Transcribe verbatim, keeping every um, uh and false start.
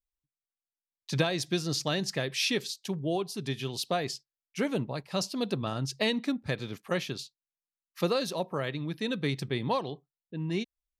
Today's business landscape shifts towards the digital space, driven by customer demands and competitive pressures. For those operating within a B two B model, the need